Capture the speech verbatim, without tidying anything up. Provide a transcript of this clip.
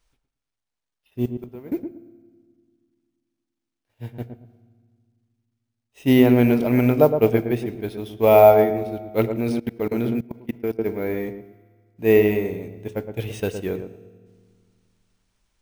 Sí, ¿tú también? Sí, al menos, al menos la profe pues sí empezó suave, nos explicó, al- nos explicó al menos un poquito el tema de, de, de factorización.